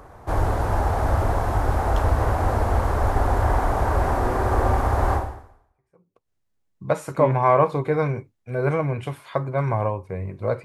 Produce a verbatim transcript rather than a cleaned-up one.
بس مم. كمهارات وكده نادرا لما نشوف حد بيعمل مهارات يعني دلوقتي.